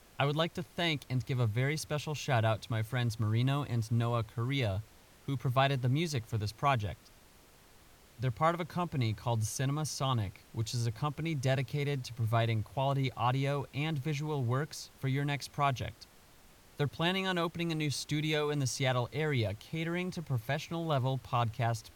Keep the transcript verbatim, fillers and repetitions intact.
I would like to thank and give a very special shout out to my friends Marino and Noah Correa, who provided the music for this project. They're part of a company called Cinema Sonic, which is a company dedicated to providing quality audio and visual works for your next project. They're planning on opening a new studio in the Seattle area, catering to professional-level podcast